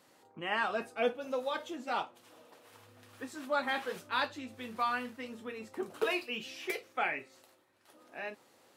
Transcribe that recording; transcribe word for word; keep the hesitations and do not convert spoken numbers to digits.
Now, let's open the watches up. This is what happens. Archie's been buying things when he's completely shit-faced. And